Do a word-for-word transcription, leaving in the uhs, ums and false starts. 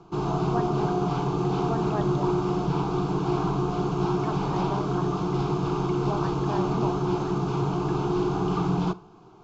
วันวันวันจะทำอะไรบ้างคะลองอธิบายให้หมอฟังหน่อย